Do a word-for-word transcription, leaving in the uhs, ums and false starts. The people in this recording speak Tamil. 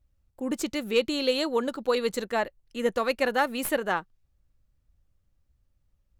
குடிச்சிட்டு வேட்டியிலேயே ஒன்னுக்கு போய் வச்சிருக்காரு, இத துவைக்கிறதா வீசுறதா?